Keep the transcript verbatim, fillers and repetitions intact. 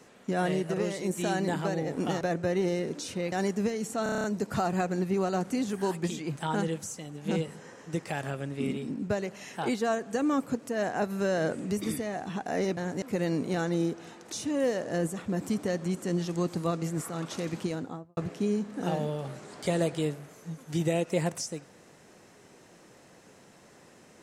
يعني دوی انسانی بربری چه يعني دوی انسان دکار هبن وی ولاتی جبو بجی آنرفسن وی دکار هبن ویری بله ایجا دما كنت اف بزنس کرن يعني چه زحمتی تا دیتن جبو توا بزنسان چه بکی آن آوا بکی او کلا که بدايتي هر تشتك